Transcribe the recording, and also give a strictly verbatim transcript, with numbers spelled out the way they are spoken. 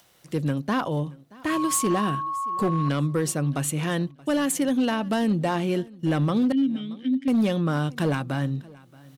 ng tao, talo sila. Kung numbers ang basehan, wala silang laban dahil lamang na lamang ang kanyang mga kalaban.